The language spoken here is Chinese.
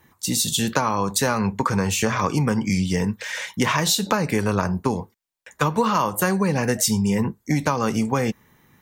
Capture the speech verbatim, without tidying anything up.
即使知道这样不可能学好一门语言，也还是败给了懒惰。搞不好在未来的几年遇到了一位